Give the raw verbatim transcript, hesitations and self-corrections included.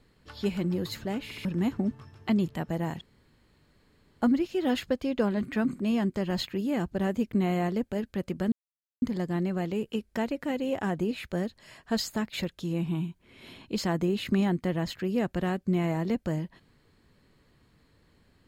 यह है news flash और मैं हूं अनीता बरार। अमेरिकी राष्ट्रपति डोनाल्ड ट्रंप ने अंतर्राष्ट्रीय आपराधिक न्यायालय पर प्रतिबंध लगाने वाले एक कार्यकारी आदेश पर हस्ताक्षर किए हैं। इस आदेश में अंतर्राष्ट्रीय अपराध न्यायालय पर